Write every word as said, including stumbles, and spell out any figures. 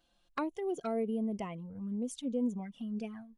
Arthur was already in the dining room when Mister Dinsmore came down.